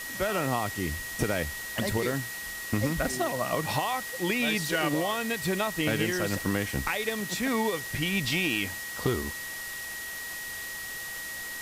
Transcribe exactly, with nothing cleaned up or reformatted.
bet on hockey today on Thank Twitter. Mm-hmm. That's not allowed. Hawk leads nice job, one to nothing. I didn't Here's information. Item two of P G. Clue.